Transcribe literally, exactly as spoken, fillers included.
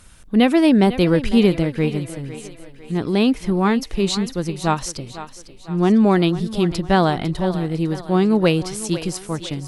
Whenever they met, they repeated their grievances, and at length Huarn's patience was exhausted, and one morning he came to Bella and told her that he was going away to seek his fortune.